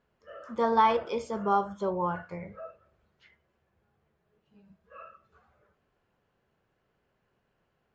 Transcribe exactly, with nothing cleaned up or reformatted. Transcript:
The light is above the water.